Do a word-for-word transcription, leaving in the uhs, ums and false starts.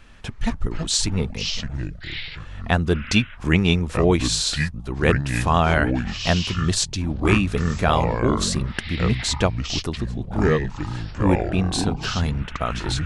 Pepper was singing again, and the deep ringing voice, the red fire, and the misty waving gown all seemed to be mixed up with the little girl who had been so kind about his